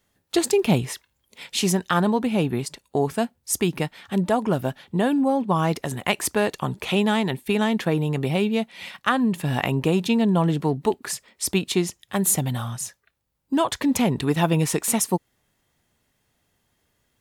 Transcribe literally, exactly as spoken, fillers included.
Just in case, she's an animal behaviourist, author, speaker and dog lover known worldwide as an expert on canine and feline training and behaviour, and for her engaging and knowledgeable books, speeches and seminars. Not content with having a successful